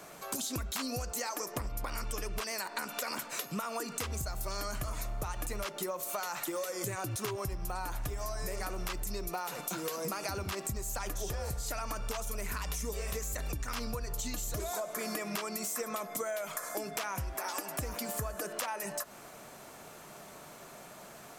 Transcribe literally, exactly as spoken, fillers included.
Push my king want the hour, pan to the banana, Antana. Man, why you take me savannah? Patin or kill fire, they are throwing in my Megalo meeting in my Magalo meeting in cycle. Shalama doors on the hot rope, the second coming on the Jesus. Wake up in the morning, say my prayer on God. Thank you for the talent.